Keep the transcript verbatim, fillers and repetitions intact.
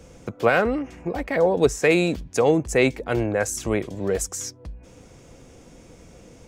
The plan, like I always say, don't take unnecessary risks.